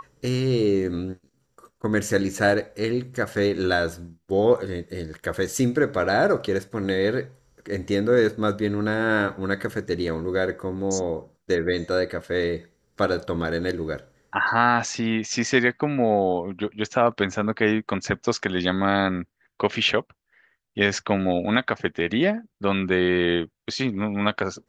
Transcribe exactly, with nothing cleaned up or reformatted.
eh, comercializar el café, las bo- el, el café sin preparar o quieres poner, entiendo, es más bien una, una cafetería, un lugar como de venta de café para tomar en el lugar. Ajá, sí, sí sería como, yo, yo estaba pensando que hay conceptos que le llaman coffee shop y es como una cafetería donde, pues sí, ¿no? una, cas-